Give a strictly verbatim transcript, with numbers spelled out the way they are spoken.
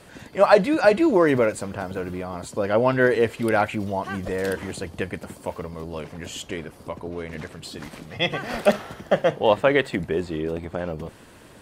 You know, I do I do worry about it sometimes, though, to be honest. Like, I wonder if you would actually want me there, if you're just like, Dev, get the fuck out of my life and just stay the fuck away in a different city from me. Well, if I get too busy, like if I end up